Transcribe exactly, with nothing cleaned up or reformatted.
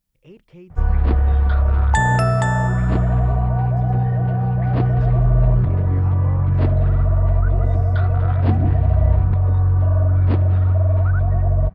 eight K